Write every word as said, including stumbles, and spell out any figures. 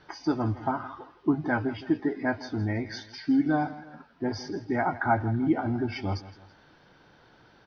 In letzterem Fach unterrichtete er zunächst Schüler des der Akademie angeschlossenen